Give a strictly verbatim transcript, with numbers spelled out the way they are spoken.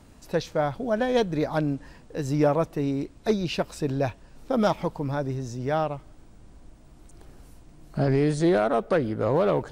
مستشفى هو لا يدري عن زيارته أي شخص له، فما حكم هذه الزيارة؟ هذه الزيارة طيبة ولو